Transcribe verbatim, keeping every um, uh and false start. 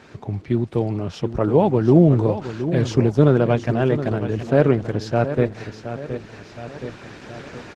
compiuto un sopralluogo lungo eh, sulle zone della Val Canale e Canale del Ferro interessate